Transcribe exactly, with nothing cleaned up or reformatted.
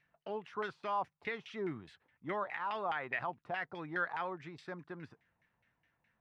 Ultra Soft Tissues, your ally to help tackle your allergy symptoms